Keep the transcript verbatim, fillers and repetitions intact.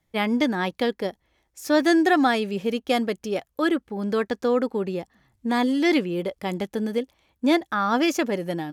രണ്ട് നായ്ക്കൾക്ക് സ്വതന്ത്രമായി വിഹരിക്കാൻ പറ്റിയ ഒരു പൂന്തോട്ടത്തോട് കൂടിയ നല്ലൊരു വീട് കണ്ടെത്തുന്നതിൽ ഞാൻ ആവേശഭരിതനാണ്.